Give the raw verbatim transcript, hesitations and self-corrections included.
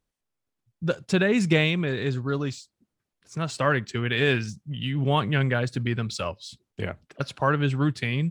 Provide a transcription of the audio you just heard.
the, today's game is really, it's not starting to, it is, you want young guys to be themselves. Yeah. That's part of his routine.